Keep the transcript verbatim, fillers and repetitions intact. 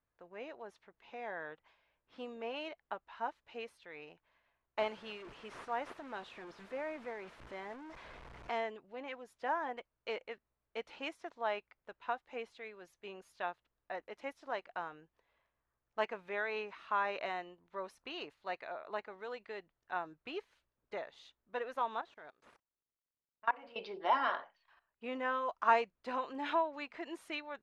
the way it was prepared, he made a puff pastry, and he, he sliced the mushrooms very, very thin, and when it was done, it, it, it tasted like the puff pastry was being stuffed, uh, it tasted like um like a very high-end roast beef, like a, like a really good um, beef dish, but it was all mushrooms. How did he do that? You know, I don't know. We couldn't see where